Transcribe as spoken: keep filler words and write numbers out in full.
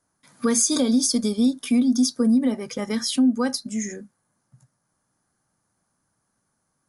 Voici la liste des véhicules disponibles avec la version boîte du jeu.